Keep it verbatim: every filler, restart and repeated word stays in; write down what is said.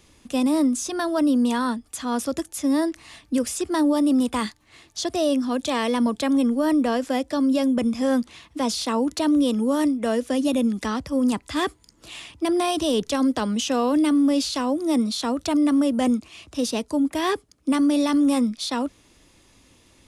개는 십만 won이며 cho số 특징은 육십만 won입니다. Số tiền hỗ trợ là một trăm nghìn won đối với công dân bình thường và sáu trăm nghìn won đối với gia đình có thu nhập thấp. Năm nay thì trong tổng số năm mươi sáu nghìn sáu trăm năm mươi bình thì sẽ cung cấp năm mươi lăm nghìn sáu trăm